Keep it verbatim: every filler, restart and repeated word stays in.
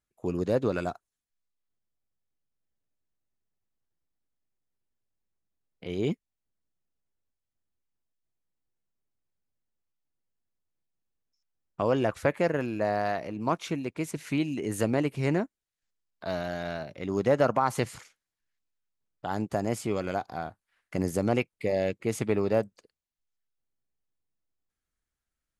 والوداد ولا لا؟ ايه. هقول لك، فاكر ال- الماتش اللي كسب فيه الزمالك هنا، آه الوداد اربعة صفر؟ انت ناسي ولا لا؟ كان الزمالك آه، كسب الوداد.